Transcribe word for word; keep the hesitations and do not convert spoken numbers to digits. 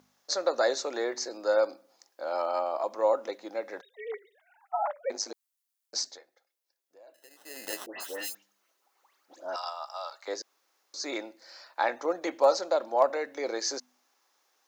percent of the isolates in the uh, abroad, like United States, are penicillin resistant. They are penicillin resistant uh, uh, cases seen, and twenty percent are moderately resistant